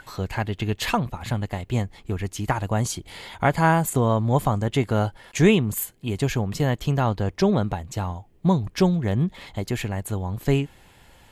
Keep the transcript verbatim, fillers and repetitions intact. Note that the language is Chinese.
和他的这个唱法上的改变有着极大的关系。而他所模仿的这个 Dreams， 也就是我们现在听到的中文版叫梦中人，也就是来自王菲。